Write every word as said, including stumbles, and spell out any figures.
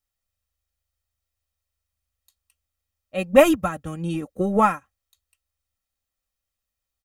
Ẹ̀gbẹ́ Ìbàdàn ni Èkó wà.